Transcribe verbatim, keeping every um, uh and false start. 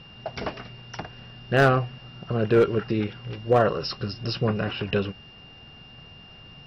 Now I'm going to do it with the wireless, because this one actually does